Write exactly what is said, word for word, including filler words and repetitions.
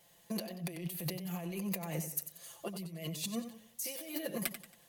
und ein Bild für den Heiligen Geist. Und die Menschen, sie redeten